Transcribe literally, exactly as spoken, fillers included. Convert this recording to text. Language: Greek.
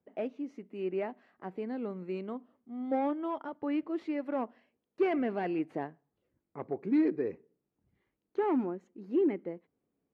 Έχει εισιτήρια Αθήνα-Λονδίνο μόνο από είκοσι ευρώ και με βαλίτσα. Αποκλείεται. Κι όμως γίνεται.